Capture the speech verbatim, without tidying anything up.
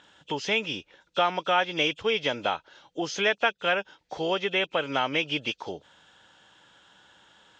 तुसेंगी कम्मकाज नहीं थ्होई जंदा उसले तक्कर खोज दे परिणामें गी दिक्खो।